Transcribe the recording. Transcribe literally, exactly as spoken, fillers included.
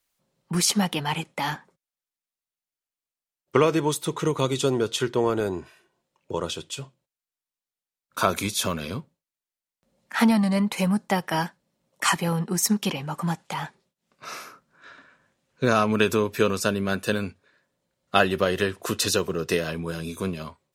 무심하게 말했다. 블라디보스토크로 가기 전 며칠 동안은 뭘 하셨죠? 가기 전에요? 한현우는 되묻다가 가벼운 웃음기를 머금었다. 아무래도 변호사님한테는 알리바이를 구체적으로 대할 모양이군요.